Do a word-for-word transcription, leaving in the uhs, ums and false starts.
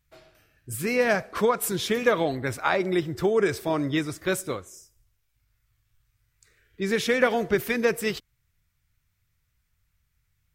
sehr kurzen Schilderung des eigentlichen Todes von Jesus Christus. Diese Schilderung befindet sich